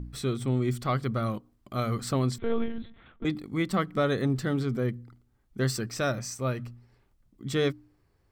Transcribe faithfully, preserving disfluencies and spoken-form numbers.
episodes when we've talked about uh, someone's failures, we we talked about it in terms of the, their success. Like, Jay,